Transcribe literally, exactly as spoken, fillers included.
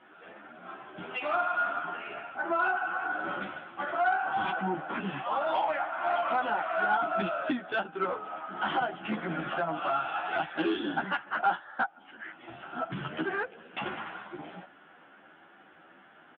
Mana ya bisa terus lagi sampah.